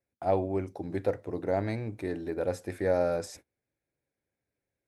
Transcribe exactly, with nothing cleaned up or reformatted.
اول كمبيوتر بروجرامينج اللي درست فيها